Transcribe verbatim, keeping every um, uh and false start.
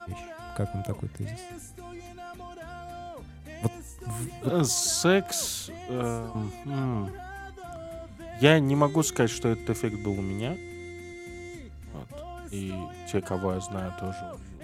Как вам такой тезис? Вот, вот. Секс... Э, м- я не могу сказать, что этот эффект был у меня. Вот. И те, кого я знаю, тоже